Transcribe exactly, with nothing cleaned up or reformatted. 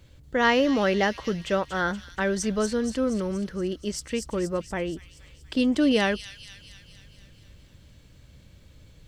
প্ৰায়ে ময়লা ক্ষুদ্ৰ আঁহ আৰু জীৱ-জন্তুৰ নোম ধুই ইস্ত্ৰি কৰিব পাৰি, কিন্তু ইয়াৰ